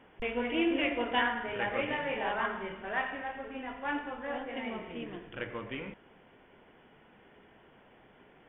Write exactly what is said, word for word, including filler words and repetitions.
Recotín, recotán, de la vela de Laván, del Palacio de la Cocina, ¿cuántos dedos tiene encima? Recotín.